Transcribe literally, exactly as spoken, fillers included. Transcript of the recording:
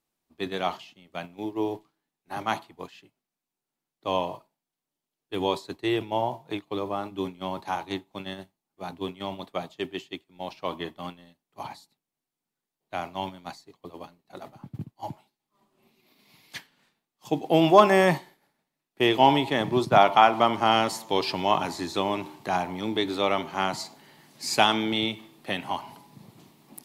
بدرخشیم و نور و نمکی باشیم تا به واسطه ما ای خداوند دنیا تغییر کنه و دنیا متوجه بشه که ما شاگردان تو هستیم. در نام مسیح خداوند می‌طلبم. آمین. خب عنوان پیغامی که امروز در قلبم هست با شما عزیزان در میون بگذارم هست سمی پنهان.